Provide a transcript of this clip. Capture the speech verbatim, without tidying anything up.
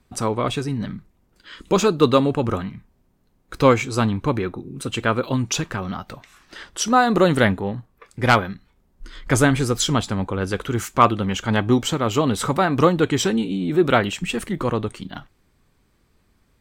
całowała się z innym. Poszedł do domu po broń. Ktoś za nim pobiegł. Co ciekawe, on czekał na to. Trzymałem broń w ręku. Grałem. Kazałem się zatrzymać temu koledze, który wpadł do mieszkania. Był przerażony. Schowałem broń do kieszeni i wybraliśmy się w kilkoro do kina.